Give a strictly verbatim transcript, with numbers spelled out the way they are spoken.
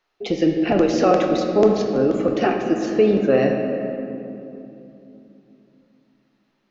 It is a parasite responsible for Texas fever.